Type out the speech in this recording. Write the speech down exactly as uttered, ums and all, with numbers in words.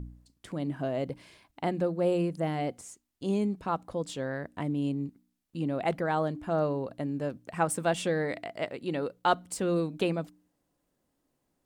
twinhood and the way that in pop culture, I mean, you know, Edgar Allan Poe and the House of Usher, uh, you know, up to Game of